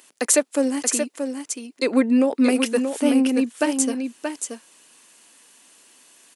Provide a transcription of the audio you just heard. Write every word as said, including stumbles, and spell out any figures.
Except for Letty, except for Letty, it would not make the thing any better.